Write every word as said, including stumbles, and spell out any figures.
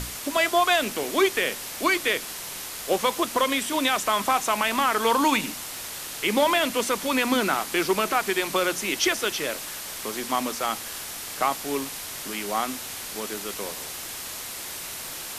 Cum e momentul? Uite, uite! O făcut promisiunea asta în fața mai marilor lui. E momentul să pune mâna pe jumătate de împărăție. Ce să cer? Și-a zis mamă sa, capul lui Ioan Botezătorul.